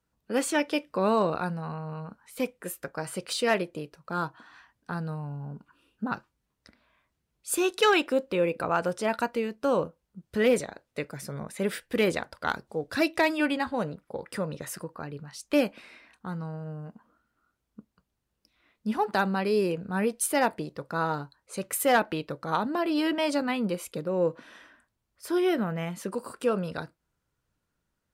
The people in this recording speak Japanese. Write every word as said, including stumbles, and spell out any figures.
私は結構、あの、セックスとかセクシュアリティとか、あの、まあ、性教育っていうよりかはどちらかというと、プレジャーっていうかそのセルフプレジャーとか、こう快感寄りな方にこう興味がすごくありまして、あの、日本ってあんまりマリッジセラピーとかセックスセラピーとかあんまり有名じゃないんですけど、そういうのね、すごく興味があって、